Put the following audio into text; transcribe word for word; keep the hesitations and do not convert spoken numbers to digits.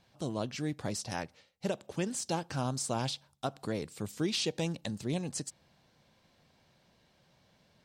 the luxury price tag. Hit up quince.com slash upgrade for free shipping and three sixty.